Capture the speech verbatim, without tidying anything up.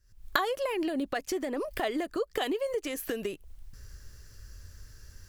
ఐర్లాండ్లోని పచ్చదనం కళ్లకు కనువిందు చేస్తుంది.